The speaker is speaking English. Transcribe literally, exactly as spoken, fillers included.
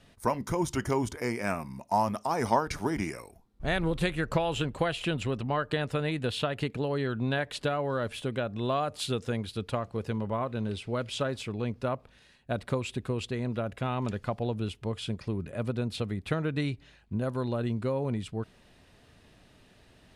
From Coast to Coast A M on iHeartRadio. And we'll take your calls and questions with Mark Anthony, the psychic lawyer, next hour. I've still got lots of things to talk with him about, and his websites are linked up at coast to coast a m dot com, and a couple of his books include Evidence of Eternity, Never Letting Go, and he's working